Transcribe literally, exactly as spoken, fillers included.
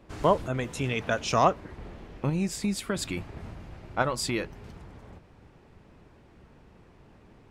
Well, M eighteen ate that shot. Well, he's, he's frisky. I don't see it.